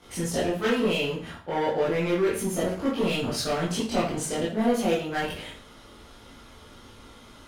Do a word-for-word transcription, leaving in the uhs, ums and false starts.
instead of reading, or ordering Uber Eats instead of cooking, or scrolling TikTok instead of meditating. Like,